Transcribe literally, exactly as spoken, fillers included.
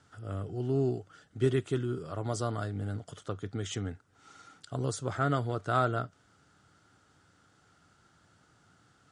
улуу берекелүү Рамазан айы менен куттуктап кетмекчимин. Алла субханаху ва таала